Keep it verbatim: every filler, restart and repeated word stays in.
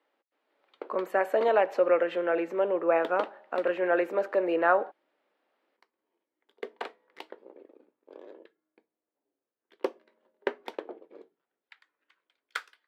Com s'ha assenyalat sobre el regionalisme a Noruega, el regionalisme escandinau